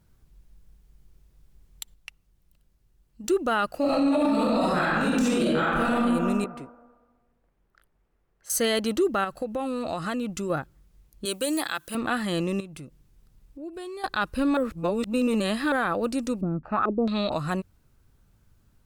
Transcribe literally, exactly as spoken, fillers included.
Du-baako ohun ɔha ne du yɛ apem ahannu ne du. Sɛ yɛde du-baako bɔ ho ɔha ne du a, yɛbenya apem ahannu ne du. Wobenya apem ahorow bi ne na ɛhara a wode du-baako abɔ ho ɔha ne du.